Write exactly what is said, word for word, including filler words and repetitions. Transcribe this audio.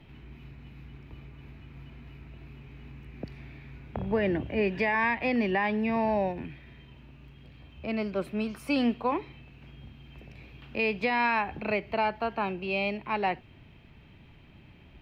Bueno, eh, ya en el año, en el dos mil cinco, ella retrata también a la